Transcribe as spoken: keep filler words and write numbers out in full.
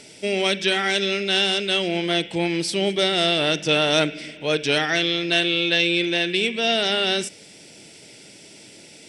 وجعلنا نومكم سباتا وجعلنا الليل لباسا